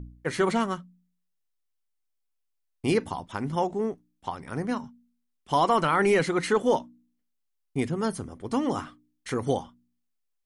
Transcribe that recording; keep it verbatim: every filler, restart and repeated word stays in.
也吃不上啊。你跑蟠桃宫，跑娘娘庙，跑到哪儿你也是个吃货，你他妈怎么不动啊，吃货？